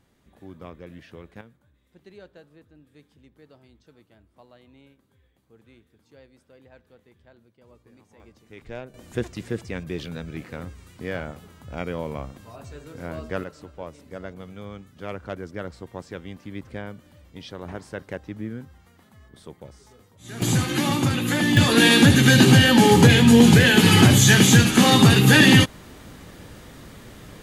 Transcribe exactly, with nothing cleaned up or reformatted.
کو داگل ویشول کم فتریا تدویتن دوی کلیپی دا هین چه بکن فلاینی کردی ترکیه ویستایلی هر کار تکل بکی و کومیکس اگه چی تکل fifty fifty ان بیجن امریکا یا اره والله گلک سپاس گلک ممنون جار کادی از گلک سپاس یا وین تیویت کم ان شاء الله هر سر کتیبی من و سپاس